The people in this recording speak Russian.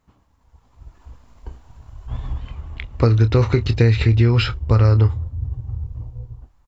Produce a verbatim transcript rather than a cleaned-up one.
подготовка китайских девушек к параду